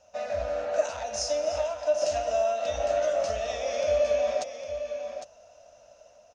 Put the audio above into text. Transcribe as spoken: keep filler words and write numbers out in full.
I'd sing a cappella in the rain.